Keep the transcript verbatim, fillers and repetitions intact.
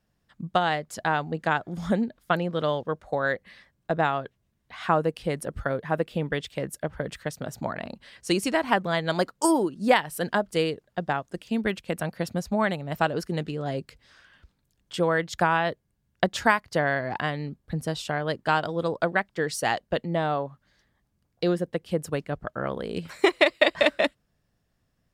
But um, we got one funny little report about how the kids approach, how the Cambridge kids approach Christmas morning. So you see that headline and I'm like, ooh, yes, an update about the Cambridge kids on Christmas morning. And I thought it was going to be like George got a tractor and Princess Charlotte got a little erector set. But no, it was that the kids wake up early.